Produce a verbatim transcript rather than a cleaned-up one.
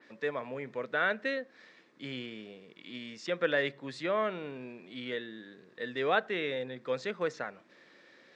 Son temas muy importantes y, y siempre la discusión y el, el debate en el Consejo es sano.